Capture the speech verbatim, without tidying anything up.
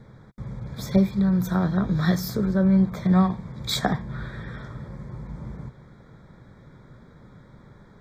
sei fidanzata? Ma assolutamente no, cioè